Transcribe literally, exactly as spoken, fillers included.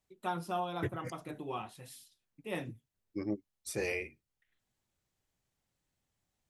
cansado de las trampas que tú haces. ¿Entiendes? Ujú. Sí.